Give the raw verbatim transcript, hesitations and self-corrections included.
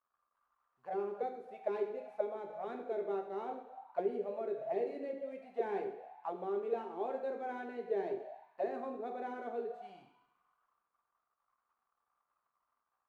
ग्राहकक शिकायतक समाधान करबा काल कहीं हमर धैर्य नहीं टूट जाए आ मामला और गड़बड़ा नहीं जाए तै हम घबरा रहल छी।